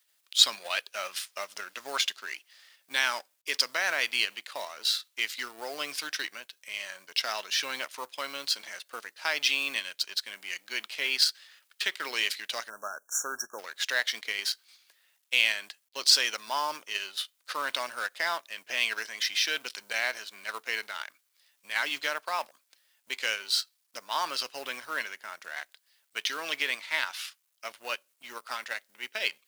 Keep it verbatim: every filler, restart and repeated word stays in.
somewhat of, of their divorce decree. Now, it's a bad idea because if you're rolling through treatment and the child is showing up for appointments and has perfect hygiene and it's, it's going to be a good case, particularly if you're talking about surgical or extraction case, and let's say the mom is current on her account and paying everything she should, but the dad has never paid a dime. Now you've got a problem because the mom is upholding her end of the contract, but you're only getting half of what you were contracted to be paid.